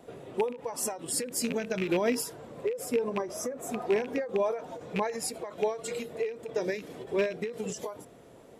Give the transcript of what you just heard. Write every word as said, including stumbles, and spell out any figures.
O ano passado cento e cinquenta milhões, esse ano mais cento e cinquenta e agora mais esse pacote que entra também é, dentro dos quatro.